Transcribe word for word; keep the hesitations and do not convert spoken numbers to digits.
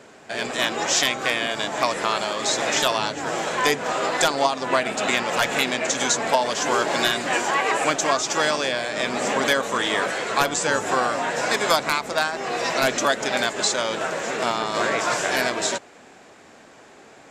And, and Shanken and Pelicanos and Michelle Ashford. They'd done a lot of the writing to begin with. I came in to do some polish work and then went to Australia and were there for a year. I was there for maybe about half of that, and I directed an episode. Um, and it was